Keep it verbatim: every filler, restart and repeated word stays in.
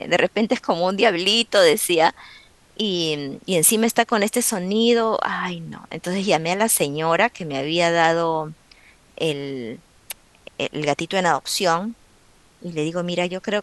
de repente es como un diablito, decía, y, y encima está con este sonido, ay no. Entonces llamé a la señora que me había dado el, el gatito en adopción y le digo, mira, yo creo